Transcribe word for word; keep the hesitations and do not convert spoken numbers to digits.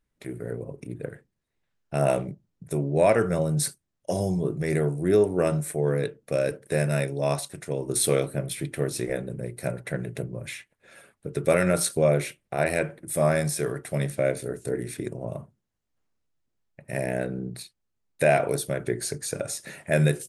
do very well either. Um, the watermelons almost made a real run for it, but then I lost control of the soil chemistry towards the end and they kind of turned into mush. But the butternut squash, I had vines that were twenty-five or thirty feet long. And that was my big success. And the